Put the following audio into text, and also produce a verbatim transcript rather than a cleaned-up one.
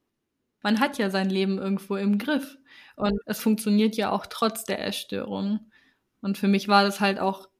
Man hat ja sein Leben irgendwo im Griff und es funktioniert ja auch trotz der Essstörung. Und für mich war das halt auch